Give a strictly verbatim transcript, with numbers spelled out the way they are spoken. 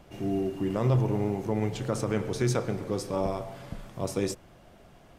Cu, cu Irlanda vom, vom încerca să avem posesia, pentru că asta, asta este